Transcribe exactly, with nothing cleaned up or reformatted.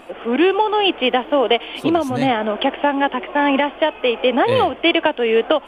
古物市だそうで、今もね、あのお客さんがたくさんいらっしゃっていて、何を売っているかというと、